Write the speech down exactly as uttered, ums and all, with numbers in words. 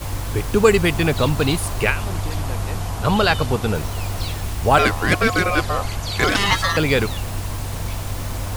పెట్టుబడి పెట్టిన company scam అని తేలిందంటే నమ్మలేకపోతున్నాను. వాళ్ళు కలిగారు.